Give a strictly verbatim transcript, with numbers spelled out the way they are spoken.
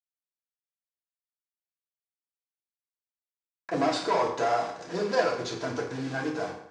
Eh, ma ascolta, è vero che c'è tanta criminalità?